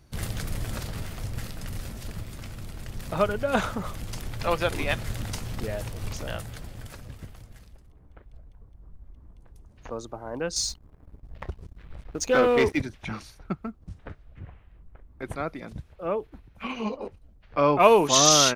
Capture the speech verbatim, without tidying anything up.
Oh no! no. Oh, is that the end? Yeah, I think so. Yeah. Those behind us. Let's go! Oh, Casey just jumped. It's not the end. Oh. Oh, oh fun.